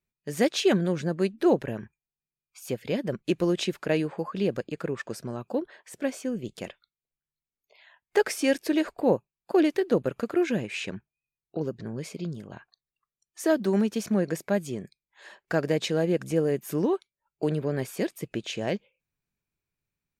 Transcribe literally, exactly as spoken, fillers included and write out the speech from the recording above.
Зачем нужно быть добрым? Сев рядом и получив краюху хлеба и кружку с молоком, спросил Викер. Так сердцу легко, коли ты добр к окружающим, улыбнулась Ренила. Задумайтесь, мой господин, когда человек делает зло, у него на сердце печаль,